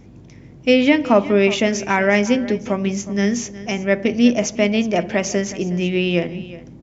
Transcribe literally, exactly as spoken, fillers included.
Asian corporations are rising to prominence and rapidly expanding their presence in the region